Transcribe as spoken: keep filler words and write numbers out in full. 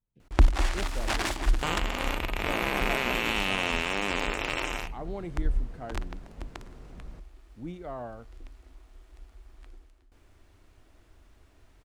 If that is, I want to hear from Kyrie. We are